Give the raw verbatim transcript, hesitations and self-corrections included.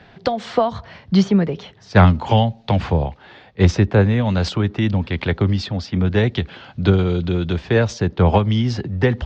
Temps fort du CIMODEC. C'est un grand temps fort. Et cette année, on a souhaité, donc avec la commission CIMODEC, de, de, de faire cette remise dès le